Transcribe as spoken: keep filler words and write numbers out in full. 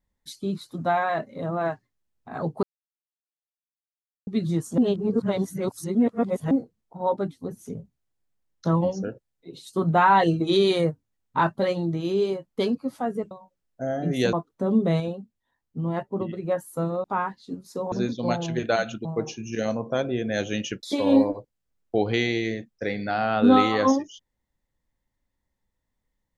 Acho que estudar ela, a- o clube disso, né? Indo para M C U, você rouba de você. Com Então, certeza. estudar, ler, aprender, tem que fazer É, e esse às hobby também. Não é por e obrigação, parte do seu às hobby. vezes uma Bom, atividade do bom. cotidiano tá ali, né? A gente Sim, só correr, treinar, ler, não, assistir.